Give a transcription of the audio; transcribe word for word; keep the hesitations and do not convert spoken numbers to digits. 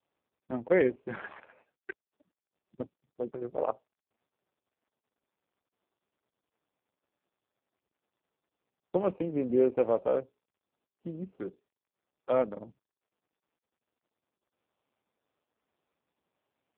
Não conheço. Pode poder falar. Como assim vender esse avatar? Que isso? Ah, não.